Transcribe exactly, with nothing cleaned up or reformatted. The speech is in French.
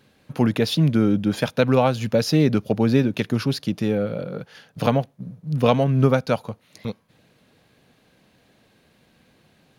pour Lucasfilm de, de faire table rase du passé et de proposer de quelque chose qui était euh, vraiment, vraiment novateur, quoi.